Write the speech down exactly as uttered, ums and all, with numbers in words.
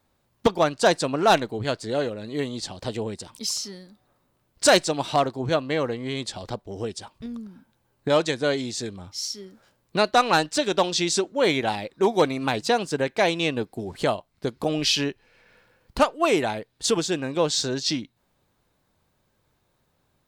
不管再怎么烂的股票，只要有人愿意炒，它就会涨。是。再怎么好的股票，没有人愿意炒，它不会涨。嗯，了解这个意思吗？是。那当然，这个东西是未来，如果你买这样子的概念的股票的公司，它未来是不是能够实际